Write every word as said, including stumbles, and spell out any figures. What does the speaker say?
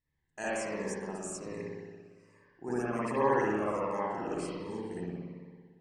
as it is not said, with a majority of the population moving